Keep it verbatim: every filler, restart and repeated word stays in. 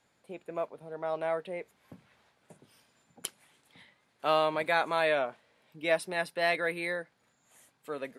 tape them up with one hundred mile an hour tape. Um, I got my uh, gas mask bag right here for the